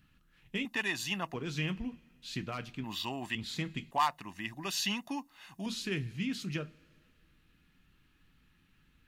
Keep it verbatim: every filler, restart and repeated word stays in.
Em Teresina, por exemplo, cidade que nos ouve em cento e quatro vírgula cinco, o serviço de